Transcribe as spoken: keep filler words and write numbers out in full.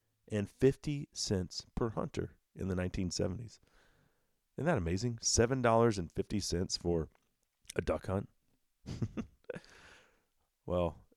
and fifty cents per hunter in the nineteen seventies. Isn't that amazing? seven dollars and fifty cents for a duck hunt. Well,